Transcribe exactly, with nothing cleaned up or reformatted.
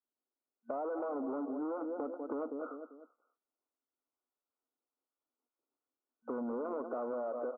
Fala, mano, bom dia, quanto tempo? Tô mesmo, eu tava até